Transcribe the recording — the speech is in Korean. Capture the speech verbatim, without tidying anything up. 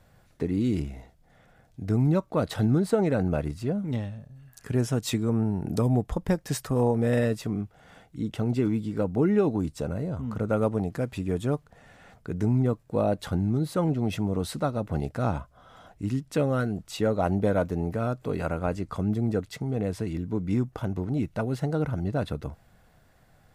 들이 능력과 전문성이란 말이죠. 예. 그래서 지금 너무 퍼펙트 스톰에 지금 이 경제 위기가 몰려오고 있잖아요. 음. 그러다가 보니까 비교적 그 능력과 전문성 중심으로 쓰다가 보니까 일정한 지역 안배라든가 또 여러 가지 검증적 측면에서 일부 미흡한 부분이 있다고 생각을 합니다. 저도.